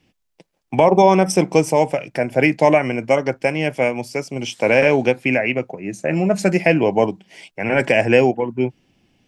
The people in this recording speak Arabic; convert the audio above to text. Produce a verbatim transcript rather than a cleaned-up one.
برضه هو نفس القصة، هو ف- كان فريق طالع من الدرجة التانية فمستثمر اشتراه وجاب فيه لعيبة كويسة، المنافسة دي حلوة برضه. يعني أنا كأهلاوي برضه.